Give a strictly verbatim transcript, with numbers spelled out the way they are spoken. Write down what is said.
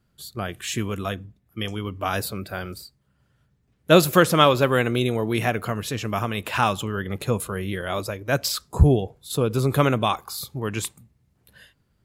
like she would like, I mean, we would buy sometimes. That was the first time I was ever in a meeting where we had a conversation about how many cows we were going to kill for a year. I was like, that's cool. So it doesn't come in a box. We're just,